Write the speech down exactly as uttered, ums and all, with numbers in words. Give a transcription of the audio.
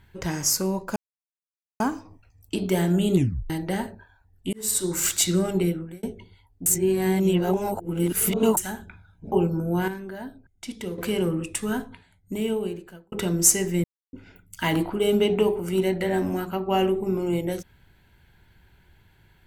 Asooka Idi Amin Dada Yusuf Kironderule Zeyani Bamwokulefisa Olmuwanga Tito Kero Lutwa ne Yoweri Kaguta Museveni alikulembedde okuviira ddala mu mwaka gwa lukumi lwenda